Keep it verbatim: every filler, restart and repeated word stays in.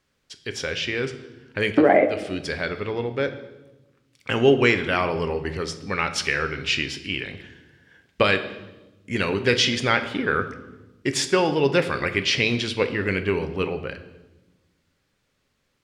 it says she is. I think the, right. the food's ahead of it a little bit. And we'll wait it out a little because we're not scared and she's eating. But, you know, that she's not here, it's still a little different. Like, it changes what you're going to do a little bit.